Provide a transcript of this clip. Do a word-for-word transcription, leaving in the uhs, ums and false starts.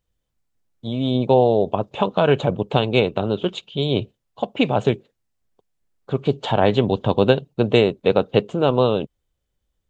이거 맛 평가를 잘 못하는 게 나는 솔직히 커피 맛을 그렇게 잘 알진 못하거든? 근데 내가 베트남은